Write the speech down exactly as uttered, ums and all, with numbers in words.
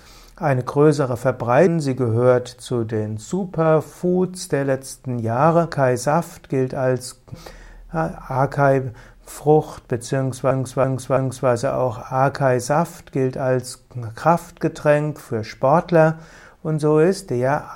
eine größere Verbreitung. Sie gehört zu den Superfoods der letzten Jahre. Acai-Saft gilt als Acai-Frucht beziehungsweise auch Acai-Saft gilt als Kraftgetränk für Sportler. Und so ist der